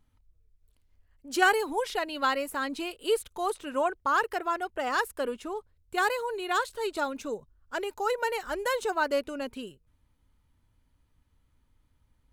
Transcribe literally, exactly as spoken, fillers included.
જ્યારે હું શનિવારે સાંજે ઈસ્ટ કોસ્ટ રોડ પાર કરવાનો પ્રયાસ કરું છું ત્યારે હું નિરાશ થઈ જાઉં છું અને કોઈ મને અંદર જવા દેતું નથી.